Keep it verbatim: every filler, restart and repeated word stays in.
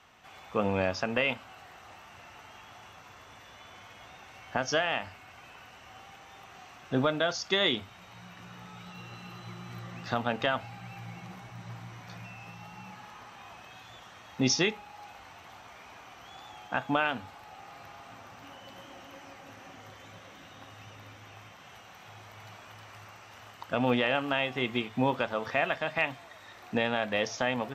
quần xanh đen. Hazard, Lewandowski không thành công. Nisic, Akman, ở mùa giải năm nay thì việc mua cầu thủ khá là khó khăn, nên là để xây một cái